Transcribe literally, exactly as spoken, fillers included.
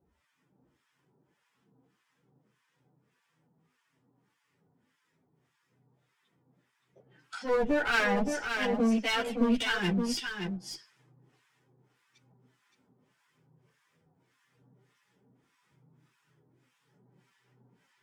Close your eyes and breathe out three times.